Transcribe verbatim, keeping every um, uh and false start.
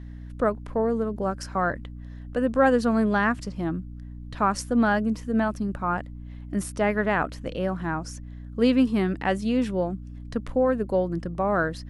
broke poor little Gluck's heart, but the brothers only laughed at him, tossed the mug into the melting pot, and staggered out to the alehouse, leaving him, as usual, to pour the gold into bars